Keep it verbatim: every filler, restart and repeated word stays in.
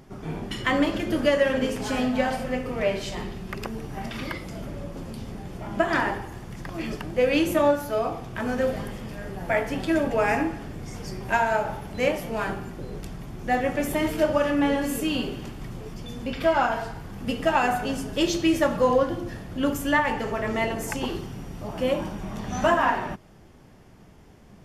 And make it together on this chain just for decoration. But there is also another particular one, uh, this one, that represents the watermelon seed. Because, because each piece of gold looks like the watermelon seed, okay? But